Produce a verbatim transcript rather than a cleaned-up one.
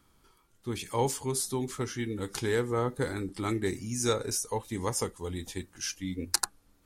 Durch Aufrüstung verschiedener Klärwerke entlang der Isar ist auch die Wasserqualität gestiegen.